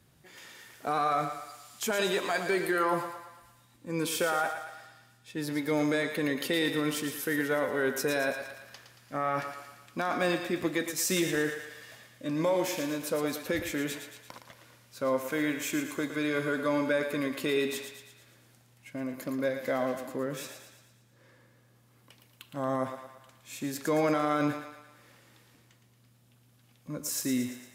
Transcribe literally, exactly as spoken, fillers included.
Uh, trying to get my big girl in the shot. She's gonna be going back in her cage when she figures out where it's at. Uh, not many people get to see her in motion, it's always pictures. So I figured to shoot a quick video of her going back in her cage. Trying to come back out, of course. Uh, she's going on, let's see,